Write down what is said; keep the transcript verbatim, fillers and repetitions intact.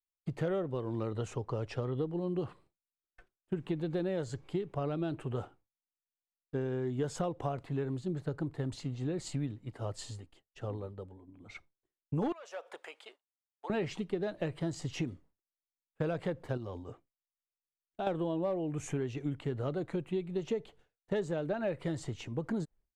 terör baronları da sokağa çağrıda bulundu. Türkiye'de de ne yazık ki parlamentoda e, yasal partilerimizin bir takım temsilcileri sivil itaatsizlik çağrılarında bulundular. Ne olacaktı peki? Buna eşlik eden erken seçim, felaket tellallığı. Erdoğan var olduğu sürece ülke daha da kötüye gidecek. Tezelden erken seçim. Bakınız